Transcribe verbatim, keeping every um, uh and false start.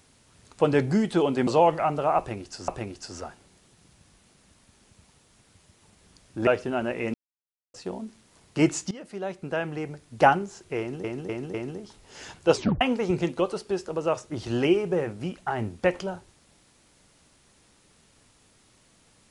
von der Güte und dem Sorgen anderer abhängig zu, abhängig zu sein. Vielleicht in einer ähnlichen Situation? Geht es dir vielleicht in deinem Leben ganz ähnlich, ähnlich, dass du eigentlich ein Kind Gottes bist, aber sagst, ich lebe wie ein Bettler?